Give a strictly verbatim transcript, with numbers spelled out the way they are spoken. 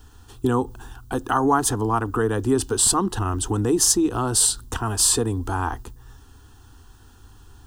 You know, our wives have a lot of great ideas, but sometimes when they see us kind of sitting back,